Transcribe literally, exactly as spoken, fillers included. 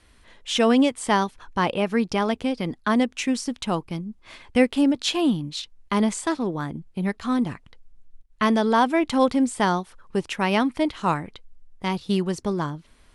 Showing itself by every delicate and unobtrusive token, there came a change, and a subtle one, in her conduct. And the lover told himself with triumphant heart that he was beloved.